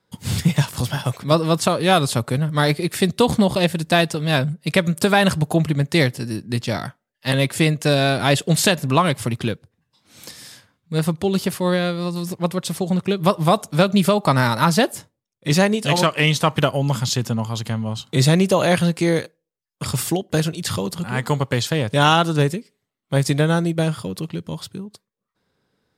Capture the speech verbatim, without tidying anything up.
Ja, volgens mij ook. Wat, wat zou, ja, dat zou kunnen. Maar ik, ik vind toch nog even de tijd om... Ja, ik heb hem te weinig becomplimenteerd dit, dit jaar. En ik vind, uh, hij is ontzettend belangrijk voor die club. Even een polletje voor... Uh, wat, wat, wat wordt zijn volgende club? Wat, wat, welk niveau kan hij aan? A Z? Is hij niet ik al... zou één stapje daaronder gaan zitten nog als ik hem was. Is hij niet al ergens een keer geflopt bij zo'n iets grotere club? Hij komt bij P S V uit. Ja, dat weet ik. Maar heeft hij daarna niet bij een grotere club al gespeeld?